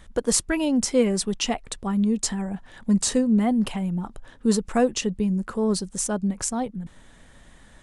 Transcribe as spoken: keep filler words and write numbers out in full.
But the springing tears were checked by new terror when two men came up, whose approach had been the cause of the sudden excitement.